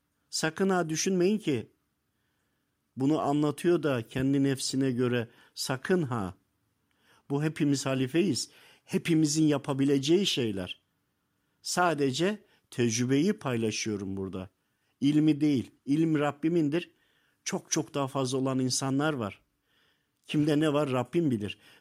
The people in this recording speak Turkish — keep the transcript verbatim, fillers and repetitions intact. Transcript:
Sakın ha düşünmeyin ki bunu anlatıyor da kendi nefsine göre, sakın ha. Bu hepimiz halifeyiz. Hepimizin yapabileceği şeyler. Sadece tecrübeyi paylaşıyorum burada. İlmi değil. İlm Rabbimindir. Çok çok daha fazla olan insanlar var. Kimde ne var Rabbim bilir.